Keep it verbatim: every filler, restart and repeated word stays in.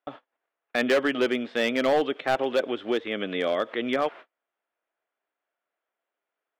and every living thing, and all the cattle that was with him in the ark, and Yahweh